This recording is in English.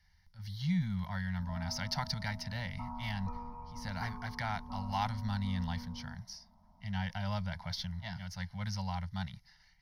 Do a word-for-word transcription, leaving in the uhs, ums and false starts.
of you are your number one asset. I talked to a guy today, and he said, I've, I've got a lot of money in life insurance. And I, I love that question. Yeah. You know, it's like, what is a lot of money?